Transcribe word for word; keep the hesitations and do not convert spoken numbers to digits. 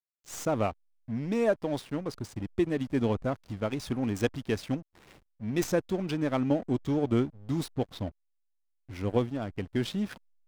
ça va. Mais attention, parce que c'est les pénalités de retard qui varient selon les applications, mais ça tourne généralement autour de douze pour cent. Je reviens à quelques chiffres.